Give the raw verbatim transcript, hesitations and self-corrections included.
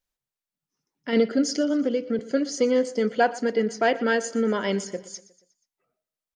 Eine Künstlerin belegt mit fünf Singles den Platz mit den zweitmeisten Nummer-eins-Hits.